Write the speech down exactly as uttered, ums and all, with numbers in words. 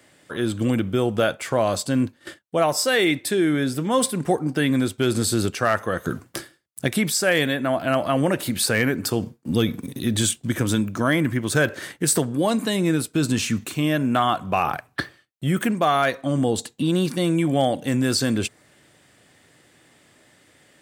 is going to build that trust. And what I'll say, too, is the most important thing in this business is a track record. I keep saying it, and I, and I, I want to keep saying it until like it just becomes ingrained in people's head. It's the one thing in this business you cannot buy. You can buy almost anything you want in this industry.